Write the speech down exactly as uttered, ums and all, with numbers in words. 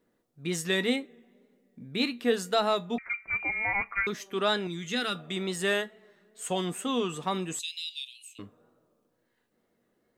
Bizleri bir kez daha bu oluşturan Yüce Rabbimize sonsuz hamdü senalar olsun.